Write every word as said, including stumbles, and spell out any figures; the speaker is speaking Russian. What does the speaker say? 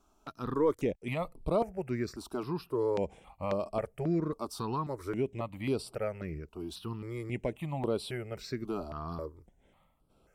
Рокки. Я прав буду, если скажу, что э, Артур Ацаламов живет на две страны. То есть он не, не покинул Россию навсегда. А...